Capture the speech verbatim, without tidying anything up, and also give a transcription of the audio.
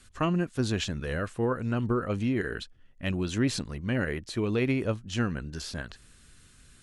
prominent physician there for a number of years and was recently married to a lady of German descent.